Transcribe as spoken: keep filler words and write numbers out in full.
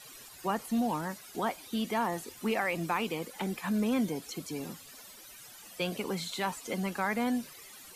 What's more, what he does, we are invited and commanded to do. Think it was just in the garden?